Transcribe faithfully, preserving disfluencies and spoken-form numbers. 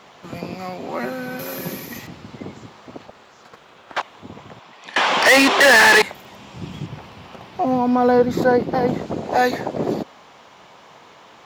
Away. Hey, daddy. Oh, my lady say, hey, hey.